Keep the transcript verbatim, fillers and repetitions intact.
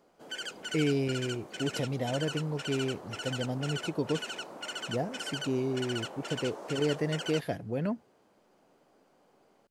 Eh, pucha, mira, ahora tengo que... Me están llamando mis chicos, ¿ya? Así que, pucha, te, te voy a tener que dejar. Bueno.